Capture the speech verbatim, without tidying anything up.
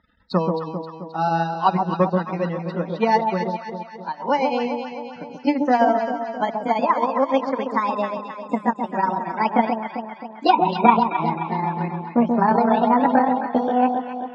So, uh, obviously the books weren't given to us yet, which, by the way, please do so. But, uh, yeah, we'll, we'll make sure we tie it in to something relevant, right, Cody? Yeah, exactly. Uh, we're, we're slowly waiting on the books here.